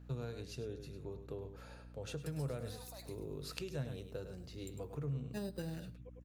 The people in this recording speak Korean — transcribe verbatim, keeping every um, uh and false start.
하게 지어지고 또 뭐 쇼핑몰 안에 그 스키장이 있다든지 뭐 그런 네, 네.